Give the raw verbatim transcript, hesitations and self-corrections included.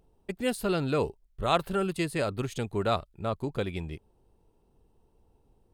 యజ్ఞస్థలంలో ప్రార్థనలు చేసే అదృష్టం కూడా నాకు కలిగింది.